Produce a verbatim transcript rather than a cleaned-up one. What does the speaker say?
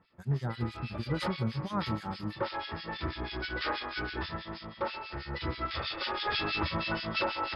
的压力，一个是文化的压力。